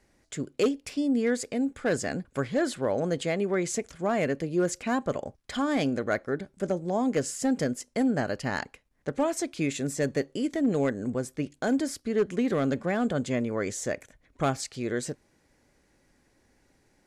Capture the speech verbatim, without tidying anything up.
to eighteen years in prison for his role in the January sixth riot at the U S Capitol, tying the record for the longest sentence in that attack. The prosecution said that Ethan Norton was the undisputed leader on the ground on January sixth. Prosecutors had